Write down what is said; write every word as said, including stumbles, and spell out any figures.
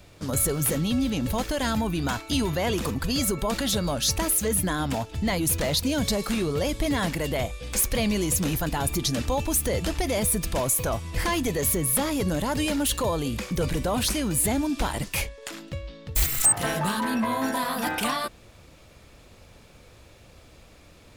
se u zanimljivim fotoramovima i u velikom kvizu pokažemo šta sve znamo. Najuspešnije očekuju lepe nagrade. Spremili smo i fantastične popuste do pedeset posto. Hajde da se zajedno radujemo školi. Dobrodošli u Zemun Park. Treba mi moda laka.